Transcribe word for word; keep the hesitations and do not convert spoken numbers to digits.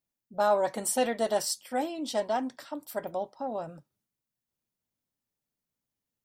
Bowra considered it a strange and uncomfortable poem.